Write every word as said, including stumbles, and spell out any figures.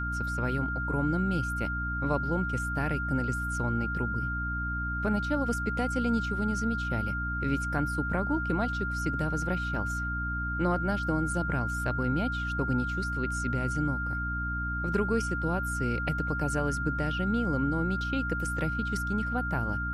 в своем укромном месте, в обломке старой канализационной трубы. Поначалу воспитатели ничего не замечали, ведь к концу прогулки мальчик всегда возвращался. Но однажды он забрал с собой мяч, чтобы не чувствовать себя одиноко. В другой ситуации это показалось бы даже милым, но мячей катастрофически не хватало,